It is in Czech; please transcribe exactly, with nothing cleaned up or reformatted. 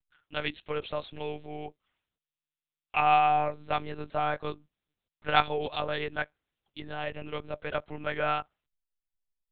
navíc podepsal smlouvu a za mě docela jako drahou, ale jednak i na jeden rok za pět a půl mega.